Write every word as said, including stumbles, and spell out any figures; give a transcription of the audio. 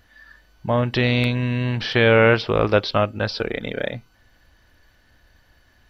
Mounting shares, well, that's not necessary anyway.